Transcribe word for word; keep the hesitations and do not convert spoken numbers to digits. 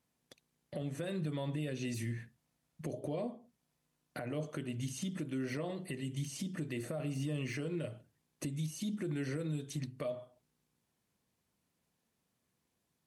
On vint demander à Jésus: « Pourquoi, alors que les disciples de Jean et les disciples des pharisiens jeûnent, tes disciples ne jeûnent-ils pas ?»